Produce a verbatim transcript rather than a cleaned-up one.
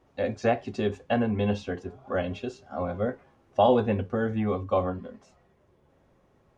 The executive and administrative branches, however, fall within the purview of government.